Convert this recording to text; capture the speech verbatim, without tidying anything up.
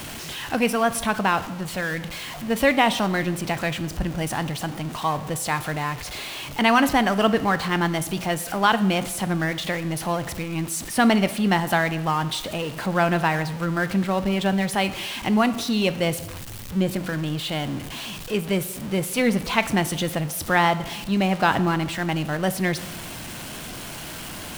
Okay, so let's talk about the third. The third national emergency declaration was put in place under something called the Stafford Act. And I want to spend a little bit more time on this because a lot of myths have emerged during this whole experience. So many that FEMA has already launched a coronavirus rumor control page on their site. And one key of this misinformation is this, this series of text messages that have spread. You may have gotten one, I'm sure many of our listeners